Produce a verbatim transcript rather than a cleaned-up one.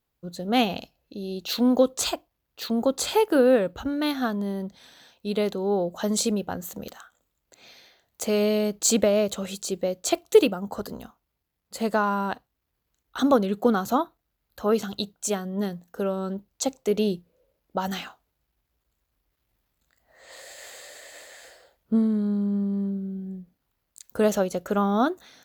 요즘에 이 중고 책, 중고 책을 판매하는 일에도 관심이 많습니다. 제 집에, 저희 집에 책들이 많거든요. 제가 한번 읽고 나서 더 이상 읽지 않는 그런 책들이 많아요. 음, 그래서 이제 그런